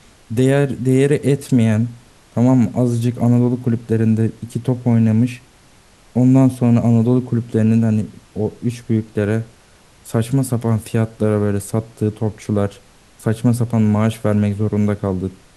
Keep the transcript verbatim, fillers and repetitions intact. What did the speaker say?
Değer değeri etmeyen, tamam mı? Azıcık Anadolu kulüplerinde iki top oynamış. Ondan sonra Anadolu kulüplerinin hani o üç büyüklere saçma sapan fiyatlara böyle sattığı topçular, saçma sapan maaş vermek zorunda kaldı.